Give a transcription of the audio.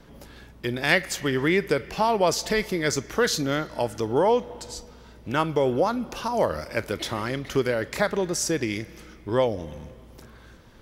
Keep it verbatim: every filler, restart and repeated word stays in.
In Acts, we read that Paul was taken as a prisoner of the world's number one power at the time to their capital city, Rome.